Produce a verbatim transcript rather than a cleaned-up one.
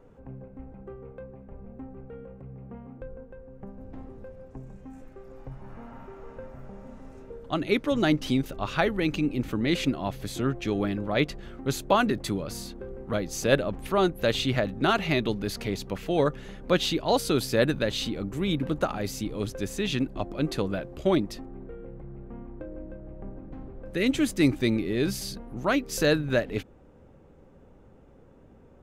On April nineteenth, a high-ranking information officer, Joanne Wright, responded to us. Wright said up front that she had not handled this case before, but she also said that she agreed with the I C O's decision up until that point. The interesting thing is, Wright said that if